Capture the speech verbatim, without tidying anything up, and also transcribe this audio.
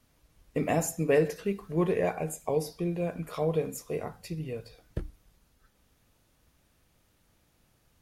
Im Ersten Weltkrieg wurde er als Ausbilder in Graudenz reaktiviert.